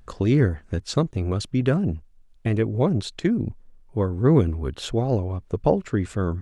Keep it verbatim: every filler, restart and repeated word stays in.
clear that something must be done, and at once, too, or ruin would swallow up the poultry firm.